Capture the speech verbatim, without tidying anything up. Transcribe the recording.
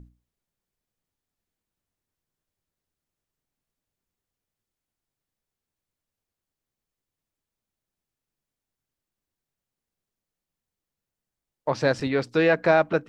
O sea, si yo estoy acá platicando